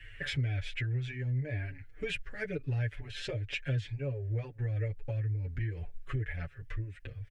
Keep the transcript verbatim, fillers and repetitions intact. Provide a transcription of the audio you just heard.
X-Master was a young man whose private life was such as no well-brought-up automobile could have approved of.